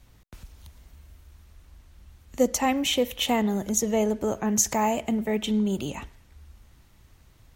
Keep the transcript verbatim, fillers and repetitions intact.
The Time Shift channel is available on Sky and Virgin Media.